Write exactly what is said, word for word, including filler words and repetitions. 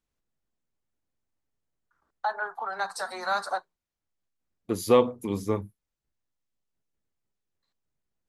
أنه يكون هناك تغييرات. بالظبط بالظبط.